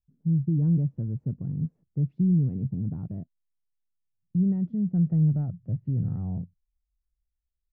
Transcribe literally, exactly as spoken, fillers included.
who's the youngest of the siblings, if she knew anything about it. You mentioned something about the funeral.